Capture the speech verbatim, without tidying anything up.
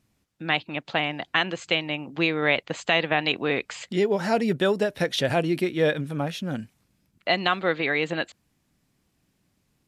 making a plan, understanding where we're at, the state of our networks. Yeah, well, how do you build that picture? How do you get your information in? A number of areas, and it's